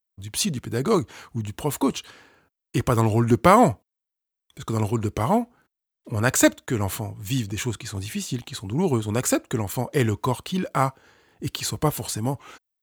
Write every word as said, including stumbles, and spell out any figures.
du psy, du pédagogue ou du prof-coach, et pas dans le rôle de parent. Parce que dans le rôle de parent, on accepte que l'enfant vive des choses qui sont difficiles, qui sont douloureuses. On accepte que l'enfant ait le corps qu'il a et qu'il ne soit pas forcément